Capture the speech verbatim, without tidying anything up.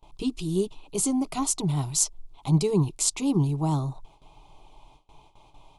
P P is in the Custom House and doing extremely well.